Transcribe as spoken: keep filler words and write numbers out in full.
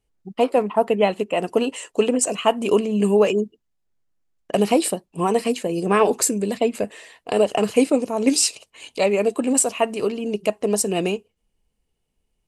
خايفه من الحركه دي على فكره. انا كل كل ما اسال حد يقول لي اللي هو ايه، انا خايفه. ما هو انا خايفه يا جماعه، اقسم بالله خايفه. انا انا خايفه ما اتعلمش يعني انا كل ما اسال حد يقول لي ان الكابتن مثلا رماه.